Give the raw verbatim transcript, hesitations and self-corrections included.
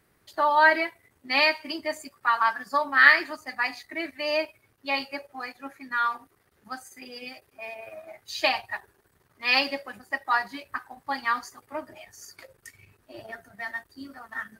história, né? trinta e cinco palavras ou mais, você vai escrever e aí depois, no final, você é, checa, né? E depois você pode acompanhar o seu progresso. É, eu estou vendo aqui, o Leonardo